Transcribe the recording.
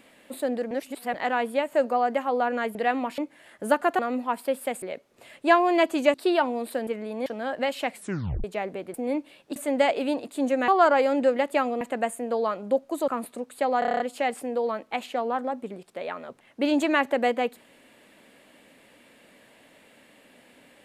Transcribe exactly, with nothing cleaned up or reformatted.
söndürülmüşdür. Əraziyə Fövqəladə Hallar Nazirliyinin maşın Zakatana mühafizə hissəsi. Yanğın nəticəsi yanğın söndürülməsini və şəxsi cəlb edilməsinin ikisində evin ikinci mərtəbəsi rayon dövlət yanğın mərtəbəsində olan doqquz konstruksiyalar içərisində olan əşyalarla birlikdə yanıb. Birinci mərtəbədəki